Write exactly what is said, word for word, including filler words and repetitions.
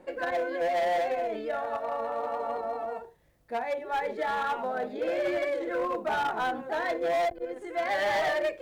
Галилея, кай важа мої любанка, не зверки,